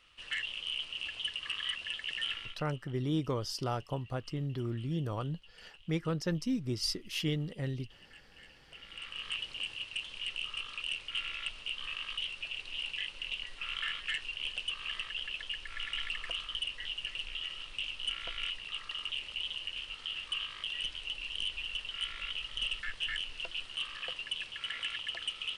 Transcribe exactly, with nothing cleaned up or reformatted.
Trankviligos la kompatindulinon, mi konsentigis ŝin en li...